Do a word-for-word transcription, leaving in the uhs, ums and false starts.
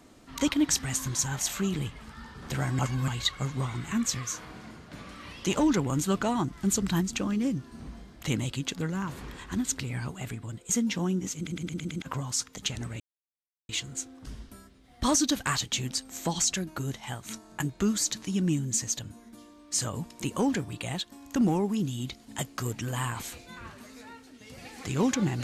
They can express themselves freely. There are not right or wrong answers. The older ones look on and sometimes join in. They make each other laugh, and it's clear how everyone is enjoying this in, in, in, in, in across the generations. Positive attitudes foster good health and boost the immune system. So, the older we get, the more we need a good laugh. The older members